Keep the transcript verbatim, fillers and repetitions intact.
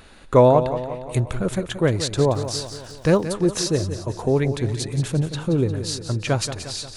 God, in perfect grace to us, dealt with sin according to his infinite holiness and justice,